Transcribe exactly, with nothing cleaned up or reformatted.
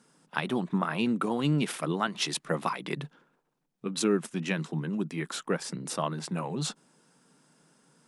"I don't mind going if a lunch is provided," observed the gentleman with the excrescence on his nose.